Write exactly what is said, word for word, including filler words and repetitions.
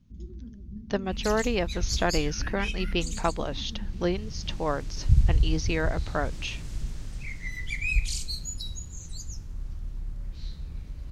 The majority of the studies currently being published leans towards an easier approach.